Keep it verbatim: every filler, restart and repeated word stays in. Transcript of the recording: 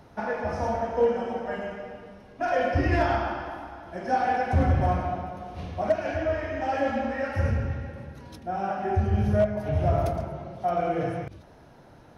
Ade pasa o ko na mo pe. Na edia eja ede to de ba. Ode ede no yi na yo mu ne yate. Na yetu Israel of God. Hallelujah.